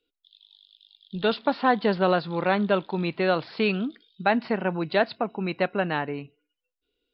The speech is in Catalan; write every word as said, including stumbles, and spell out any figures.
Dos passatges de l'esborrany del Comitè dels Cinc van ser rebutjats pel Comitè Plenari.